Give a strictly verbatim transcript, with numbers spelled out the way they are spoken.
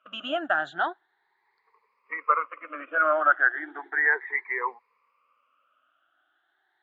viviendas, ¿no? Sí, parece que me dijeron ahora que aquí en Dumbría sí que